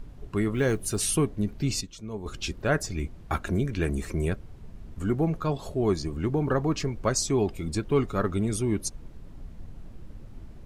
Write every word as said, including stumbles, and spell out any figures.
Появляются сотни тысяч новых читателей, а книг для них нет. В любом колхозе, в любом рабочем поселке, где только организуются